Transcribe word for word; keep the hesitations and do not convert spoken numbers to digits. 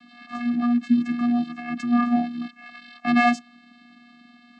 I would like you to go over there to our home and ask